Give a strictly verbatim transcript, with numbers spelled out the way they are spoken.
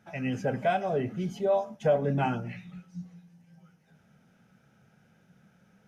en el cercano edificio Charlemagne.